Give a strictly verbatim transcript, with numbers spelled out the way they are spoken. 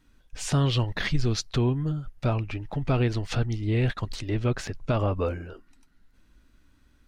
Saint Jean Chrysostome parle d'une comparaison familière quand il évoque cette parabole.